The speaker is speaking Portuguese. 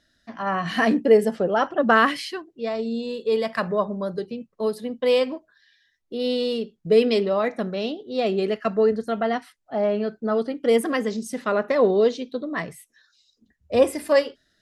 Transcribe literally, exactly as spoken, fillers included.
A, a empresa foi lá para baixo, e aí ele acabou arrumando outro, em- outro emprego, e bem melhor também, e aí ele acabou indo trabalhar é, em out- na outra empresa, mas a gente se fala até hoje e tudo mais. Esse foi.